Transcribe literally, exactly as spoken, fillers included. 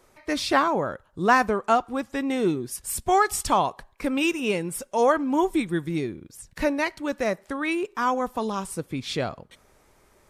The shower, lather up with the news, sports talk, comedians, or movie reviews. Connect with that three-hour philosophy show.